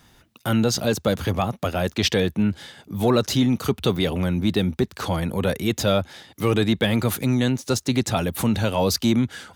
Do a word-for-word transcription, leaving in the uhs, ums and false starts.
Anders als bei privat bereitgestellten, volatilen Kryptowährungen wie dem Bitcoin oder Ether würde die Bank of England das digitale Pfund herausgeben